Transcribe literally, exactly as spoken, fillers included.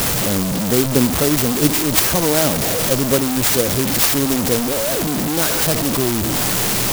and they've been praising it. It's come around. Everybody used to hate the streaming thing. Well, not technically